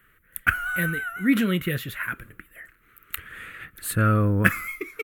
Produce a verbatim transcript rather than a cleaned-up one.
And the regional E T S just happened to be there. So